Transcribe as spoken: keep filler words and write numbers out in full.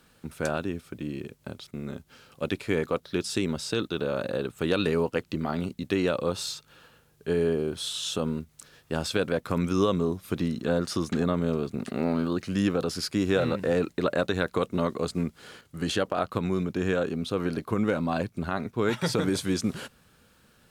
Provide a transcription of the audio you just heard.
færdige, fordi at sådan, øh, og det kan jeg godt lidt se mig selv, det der, at, for jeg laver rigtig mange idéer også, øh, som jeg har svært ved at komme videre med, fordi jeg altid sådan ender med at være sådan, oh, jeg ved ikke lige, hvad der skal ske her, mm. eller, er, eller er det her godt nok, og sådan, hvis jeg bare kommer ud med det her, jamen, så vil det kun være mig, den hang på, ikke? Så hvis vi sådan